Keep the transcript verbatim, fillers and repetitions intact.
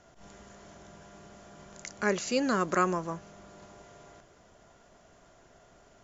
альфина абрамова